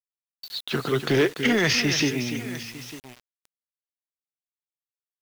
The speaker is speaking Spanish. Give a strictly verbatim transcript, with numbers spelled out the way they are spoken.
Yo creo que sí, sí, sí, sí.